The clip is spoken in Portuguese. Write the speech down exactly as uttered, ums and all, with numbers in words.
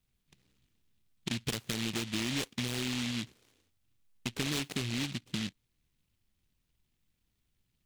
e para a família dele, mas ficou meio corrido que